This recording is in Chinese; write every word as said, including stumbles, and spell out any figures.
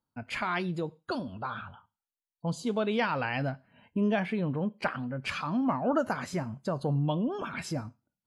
那差异就更大了。从西伯利亚来的应该是一种长着长毛的大象，叫做猛犸象，